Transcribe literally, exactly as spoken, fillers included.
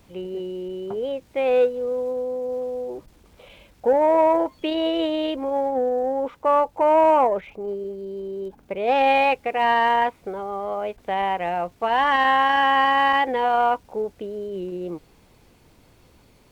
liceju. Kupi mužko košník prekrasnoj sarafanok kupím.